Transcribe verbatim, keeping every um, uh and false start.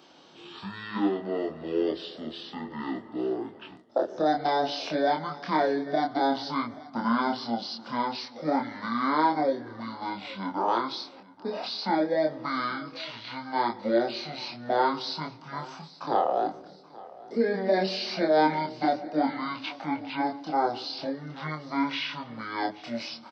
nossa seriedade. A Panasonic é uma das empresas que escolheram Minas Gerais por seu ambiente de negócios mais simplificado, com uma sólida política de atração de investimentos